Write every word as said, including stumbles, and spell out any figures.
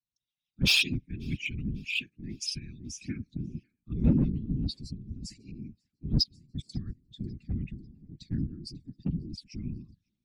A ship in which an old shipmate sailed as captain, a man almost as old as he, once more started to encounter all the terrors of the pitiless jaw.